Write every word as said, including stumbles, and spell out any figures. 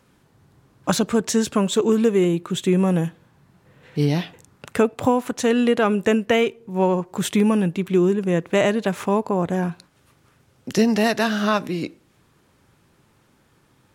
Og så på et tidspunkt, så udleverer I kostymerne. Ja. Kan du ikke prøve at fortælle lidt om den dag, hvor kostymerne de bliver udleveret? Hvad er det, der foregår der? Den dag, der har vi